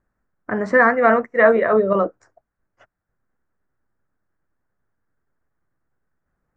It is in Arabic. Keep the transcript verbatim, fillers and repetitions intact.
انا شايل عندي معلومات كتير قوي قوي غلط.